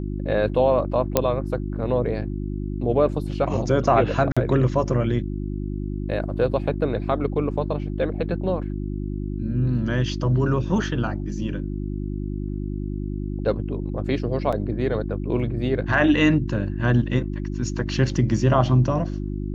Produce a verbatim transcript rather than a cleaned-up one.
آه، تقع- تعرف تولع على نفسك نار يعني. موبايل فصل الشحن المفروض هتقطع كده الحبل عادي كل يعني. فترة ليه؟ آه، هتقطع حته من الحبل كل فتره عشان تعمل حته نار. مم ماشي. طب والوحوش اللي على الجزيرة، انت بتقول ما فيش وحوش على الجزيره، ما انت بتقول جزيره. هل انت هل انت استكشفت الجزيرة عشان تعرف؟